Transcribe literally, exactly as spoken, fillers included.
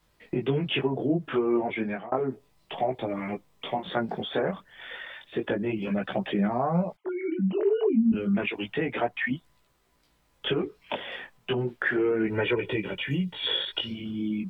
et donc qui regroupe euh, en général trente à trente-cinq concerts. Cette année, il y en a trente et un. Une majorité est gratuite. Donc, euh, une majorité est gratuite, ce qui